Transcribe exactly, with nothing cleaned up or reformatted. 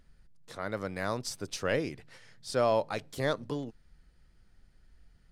kind of announced the trade. So I can't believe